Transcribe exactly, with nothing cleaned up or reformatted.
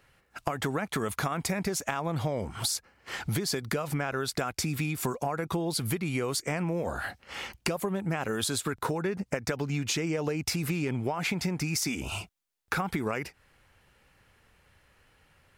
Our Director of Content is Alan Holmes. Visit gov matters dot t v for articles, videos, and more. Government Matters is recorded at W J L A T V in Washington, D C Copyright